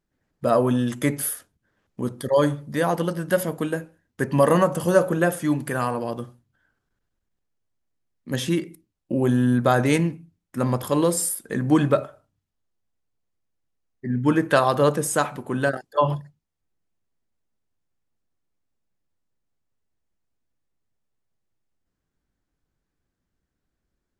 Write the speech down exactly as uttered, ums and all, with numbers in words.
بقى والكتف والتراي، دي عضلات الدفع كلها بتمرنها، بتاخدها كلها في يوم كده على بعضها. ماشي. وبعدين لما تخلص البول بقى، البول بتاع عضلات السحب كلها، ظهر.